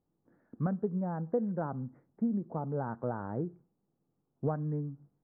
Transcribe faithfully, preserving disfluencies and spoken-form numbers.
มันเป็นงานเต้นรำที่มีความหลากหลายวันหนึ่ง